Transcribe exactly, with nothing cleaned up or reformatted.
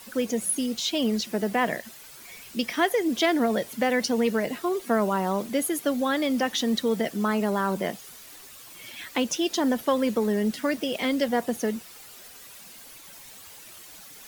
likely to see change for the better. Because in general it's better to labor at home for a while, this is the one induction tool that might allow this. I teach on the Foley balloon toward the end of episode